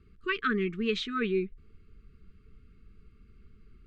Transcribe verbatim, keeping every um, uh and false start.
Quite honoured, we assure you.